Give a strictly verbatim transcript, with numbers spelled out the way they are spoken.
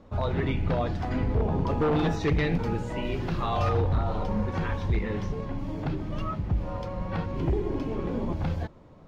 Already got a boneless chicken to see how um, this actually is.